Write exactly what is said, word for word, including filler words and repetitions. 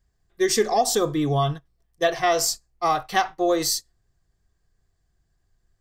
there should also be one that has uh, Catboy's